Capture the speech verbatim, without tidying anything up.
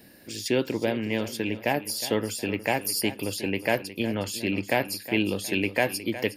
En posició trobem neosilicats, sorosilicats, ciclosilicats, inosilicat, fil·losilicats i tectònics.